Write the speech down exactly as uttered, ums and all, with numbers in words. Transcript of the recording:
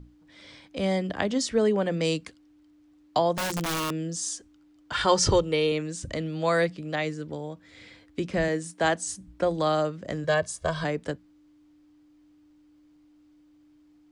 And I just really want to make all these names household names and more recognizable, because that's the love and that's the hype that